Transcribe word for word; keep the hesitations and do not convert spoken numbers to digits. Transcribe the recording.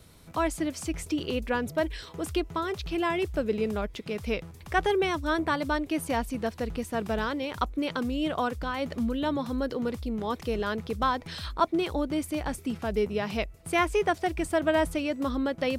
और सिर्फ अड़सठ रन्स पर उसके पांच खिलाड़ी पवेलियन लौट चुके थे। कतर में अफगान तालिबान के सियासी दफ्तर के सरबराह ने अपने अमीर और कायद मुल्ला मोहम्मद उमर की मौत के ऐलान के बाद अपने ओहदे से इस्तीफा दे दिया है। सियासी दफ्तर के सरबराह सैयद मोहम्मद तैयब